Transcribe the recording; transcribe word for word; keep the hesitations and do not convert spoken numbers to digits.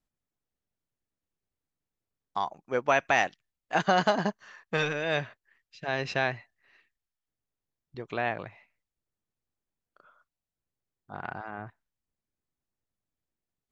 อ๋อเว็บวายแปดเออใช่ใช่ยุคแรกเลยอ่า